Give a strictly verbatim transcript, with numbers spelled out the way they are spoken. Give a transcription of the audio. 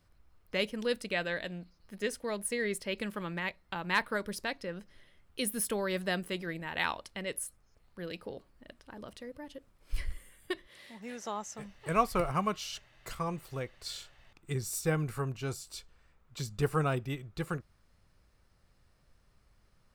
they can live together, and the Discworld series, taken from a, mac- a macro perspective, is the story of them figuring that out, and it's really cool. I love Terry Pratchett. Well, he was awesome. And also, how much conflict is stemmed from just just different idea, different